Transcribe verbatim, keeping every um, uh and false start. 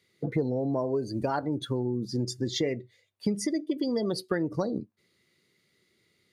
your lawnmowers and gardening tools into the shed, consider giving them a spring clean.